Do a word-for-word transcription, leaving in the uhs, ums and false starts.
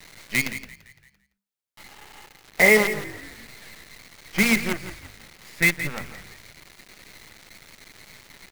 Jesus. And Jesus said to them,